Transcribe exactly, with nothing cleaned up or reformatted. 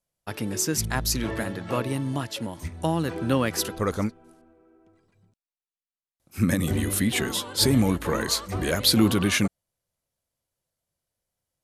Parking assist, absolute branded body and much more. All at no extra. Thoda kam. Many new features, same old price. The Absolute Edition.